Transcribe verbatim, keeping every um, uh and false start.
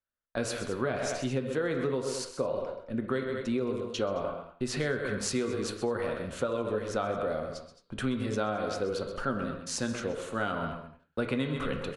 As for the rest, he had very little skull and a great deal of jaw. His hair concealed his forehead and fell over his eyebrows. Between his eyes there was a permanent central frown, like an imprint of